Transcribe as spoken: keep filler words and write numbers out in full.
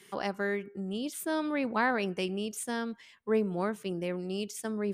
however, need some rewiring. They need some remorphing. They need some